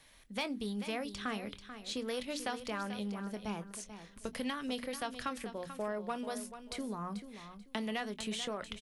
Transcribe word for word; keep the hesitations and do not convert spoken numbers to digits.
Then, being very tired, she laid herself down in one of the beds, but could not make herself comfortable, for one was too long and another too short,